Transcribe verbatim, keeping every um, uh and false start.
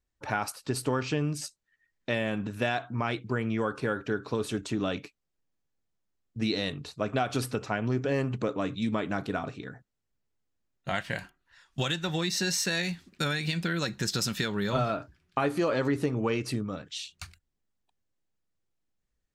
past distortions, and that might bring your character closer to like the end, like not just the time loop end, but like you might not get out of here. Gotcha. What did the voices say when it came through? Like, this doesn't feel real. Uh, I feel everything way too much.